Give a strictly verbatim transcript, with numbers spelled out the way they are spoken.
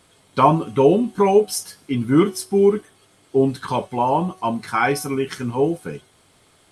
Dann Dompropst in Würzburg und Kaplan am kaiserlichen Hofe.